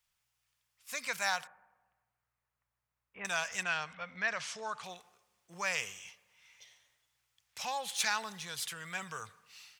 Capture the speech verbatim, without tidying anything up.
Think of that in a, in a metaphorical way. Paul's challenging us to remember